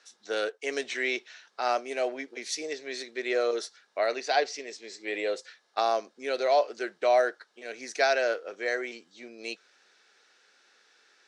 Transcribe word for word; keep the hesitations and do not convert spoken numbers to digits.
the imagery. Um, you know, we we've seen his music videos, or at least I've seen his music videos. Um, you know, they're all they're dark. You know, he's got a, a very unique